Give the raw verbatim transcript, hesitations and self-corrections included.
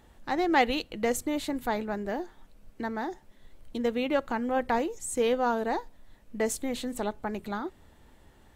அதே மாதிரி destination file வந்து நம்ம இந்த வீடியோ கன்வெர்ட் ஆகி சேவ் ஆகிற டெஸ்டினேஷன் செலக்ட் பண்ணிக்கலாம்.